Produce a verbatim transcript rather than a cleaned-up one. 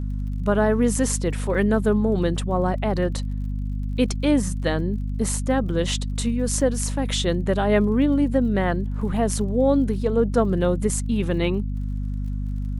But I resisted for another moment while I added, "It is, then, established to your satisfaction that I am really the man who has worn the yellow domino this evening?"